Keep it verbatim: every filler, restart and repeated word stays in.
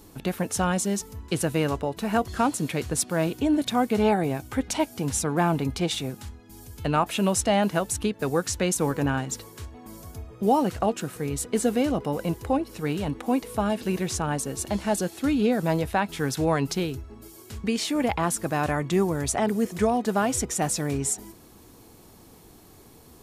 of different sizes is available to help concentrate the spray in the target area, protecting surrounding tissue. An optional stand helps keep the workspace organized. Wallach UltraFreeze is available in zero point three and zero point five liter sizes and has a three-year manufacturer's warranty. Be sure to ask about our dewars and withdrawal device accessories.